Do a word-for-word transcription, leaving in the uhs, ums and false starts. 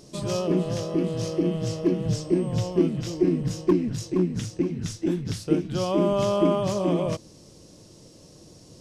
ਸਜਾ